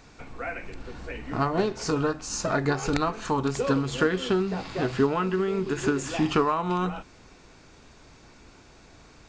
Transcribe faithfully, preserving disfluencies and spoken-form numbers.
Alright, so that's, I guess, enough for this demonstration. If you're wondering, this is Futurama.